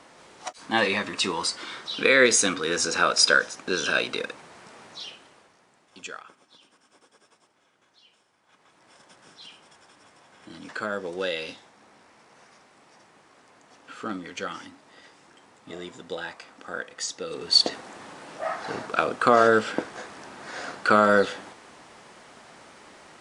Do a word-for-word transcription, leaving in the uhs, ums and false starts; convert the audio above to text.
Now that you have your tools, very simply, this is how it starts. This is how you do it. You draw. And you carve away from your drawing. You leave the black part exposed. So I would carve, carve,